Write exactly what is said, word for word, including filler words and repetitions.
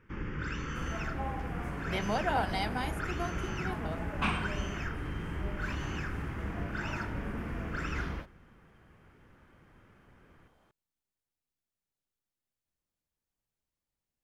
Demorou, né? Mas que bom que demorou.